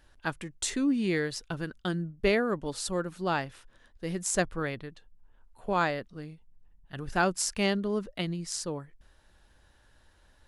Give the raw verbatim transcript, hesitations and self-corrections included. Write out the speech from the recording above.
After two years of an unbearable sort of life, they had separated, quietly, and without scandal of any sort.